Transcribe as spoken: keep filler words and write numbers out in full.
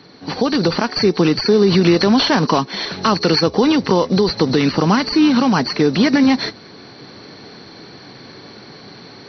Входив до фракції політсили Юлії Тимошенко, автор законів про доступ до інформації, громадські об'єднання